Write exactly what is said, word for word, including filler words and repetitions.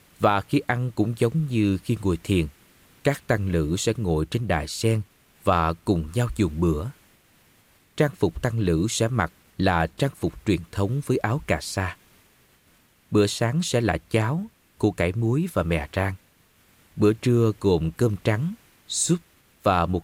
Và khi ăn cũng giống như khi ngồi thiền, các tăng lữ sẽ ngồi trên đài sen và cùng nhau dùng bữa. Trang phục tăng lữ sẽ mặc là trang phục truyền thống với áo cà sa. Bữa sáng sẽ là cháo, củ cải muối và mè rang. Bữa trưa gồm cơm trắng, súp và một